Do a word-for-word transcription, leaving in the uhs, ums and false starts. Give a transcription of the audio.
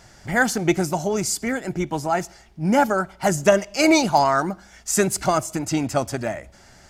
Embarrassing because the Holy Spirit in people's lives never has done any harm since Constantine till today.